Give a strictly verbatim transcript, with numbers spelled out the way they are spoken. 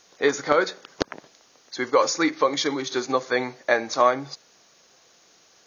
Here's the code. So we've got a sleep function which does nothing n times.